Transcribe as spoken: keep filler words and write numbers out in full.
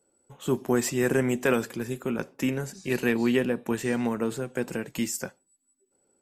Su poesía remite a los clásicos latinos y rehúye la poesía amorosa petrarquista.